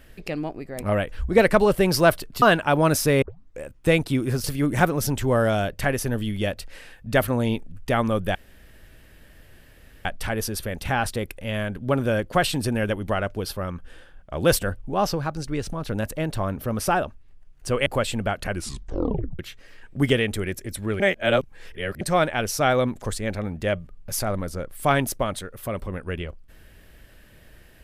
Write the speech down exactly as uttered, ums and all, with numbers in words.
Again, won't we, Greg? All right. We got a couple of things left. One, I want to say thank you. Because if you haven't listened to our uh, Titus interview yet, definitely download that. Titus is fantastic. And one of the questions in there that we brought up was from a listener who also happens to be a sponsor, and that's Anton from Asylum. So a question about Titus's, which we get into it. It's it's really hey, Anton at Asylum. Of course, Anton and Deb. Asylum is a fine sponsor of Fun Employment Radio.